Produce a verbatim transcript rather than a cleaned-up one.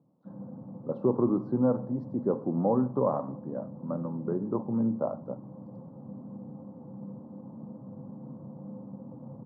La sua produzione artistica fu molto ampia, ma non ben documentata.